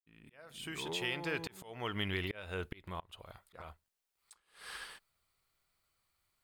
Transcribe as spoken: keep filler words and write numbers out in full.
Jeg synes, jeg tjente det formål, min vælger havde bedt mig om, tror jeg. Ja. Ja.